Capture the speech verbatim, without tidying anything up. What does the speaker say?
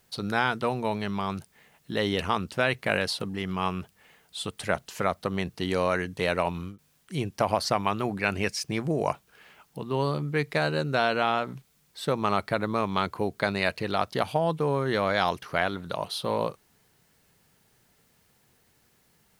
Så när de gånger man lejer hantverkare så blir man så trött för att de inte gör det de inte har samma noggrannhetsnivå. Och då brukar den där uh, summan av kardemumman koka ner till att jaha, då gör jag allt själv då. Så